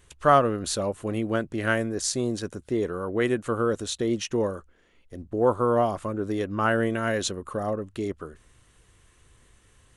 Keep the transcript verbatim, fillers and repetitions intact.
proud of himself when he went behind the scenes at the theater or waited for her at the stage door and bore her off under the admiring eyes of a crowd of gapers.